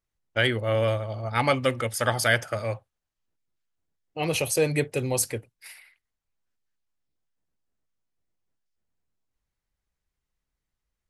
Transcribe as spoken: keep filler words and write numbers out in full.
ايوه، آه، عمل ضجة بصراحة ساعتها، اه. انا شخصيا جبت الماسك ده.